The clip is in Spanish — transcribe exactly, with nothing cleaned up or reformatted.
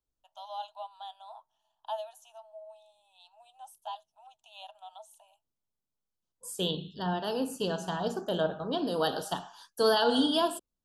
todo algo a mano, ha de haber sido muy, muy nostálgico, muy tierno, no sé. Sí, la verdad que sí, o sea, eso te lo recomiendo igual, o sea, todavía